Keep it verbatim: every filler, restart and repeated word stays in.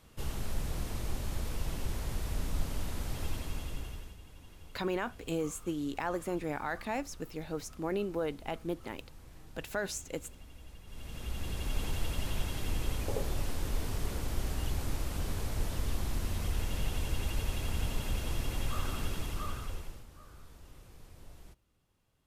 Coming up is the Alexandria Archives with your host Morning Wood at midnight. But first, it's...